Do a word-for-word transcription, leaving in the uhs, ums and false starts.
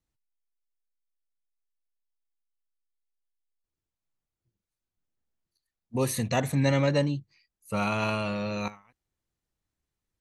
بص، انت عارف ان انا مدني. ف